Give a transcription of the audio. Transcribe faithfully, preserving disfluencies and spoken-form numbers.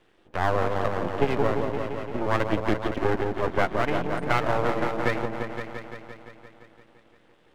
dollar fee, but we want to be good stewards of that money, not all of the things